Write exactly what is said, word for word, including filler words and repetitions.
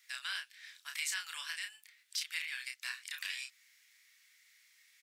다만 어, 대상으로 하는 집회를 열겠다 이렇게. 네.